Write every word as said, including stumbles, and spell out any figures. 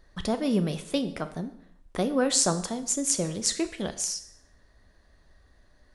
Whatever you may think of them, they were sometimes sincerely scrupulous.